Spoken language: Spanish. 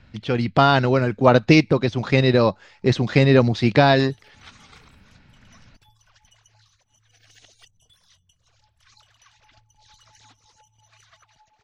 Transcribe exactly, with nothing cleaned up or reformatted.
el choripán, o bueno, el cuarteto, que es un género, es un género musical.